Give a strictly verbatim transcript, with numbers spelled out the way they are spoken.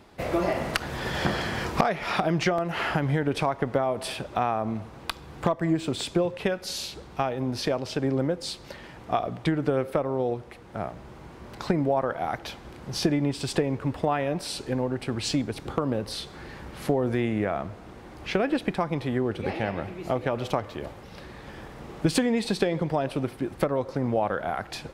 Go ahead. Hi, I'm John. I'm here to talk about um, proper use of spill kits uh, in the Seattle city limits. Uh, due to the federal uh, Clean Water Act, the city needs to stay in compliance in order to receive its permits for the, uh, should I just be talking to you or to yeah, the camera? Yeah, okay, I'll just talk to you. The city needs to stay in compliance with the Federal Clean Water Act.